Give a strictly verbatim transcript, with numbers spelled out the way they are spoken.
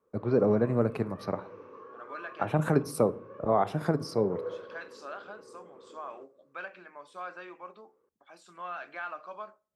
الجزء الاولاني ولا كلمه بصراحه. انا بقول لك عشان خالد ال... الصاوي، اه عشان خالد الصاوي برضه. عشان خالد الصاوي، خالد الصاوي موسوعه، وخد بالك اللي موسوعه زيه برضه، بحس ان هو جه على كبر